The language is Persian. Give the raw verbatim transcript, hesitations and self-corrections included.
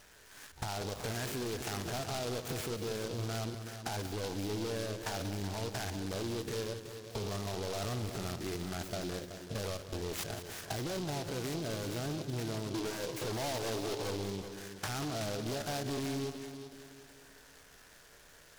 پرداخته نشده کمتر پرداخته شده، اونم از زاویه ترمیم ها و تحلیل هایی که خدا ناباوران میتونم به این مسئله ارائه بشن. اگر موافقین زن نظام رو شما آغاز بکنیم، هم یه قدری